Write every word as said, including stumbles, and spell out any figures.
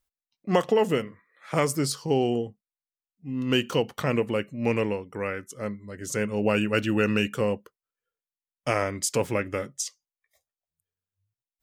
McLovin has this whole makeup kind of like monologue, right? And like he's saying, oh, why you why do you wear makeup and stuff like that.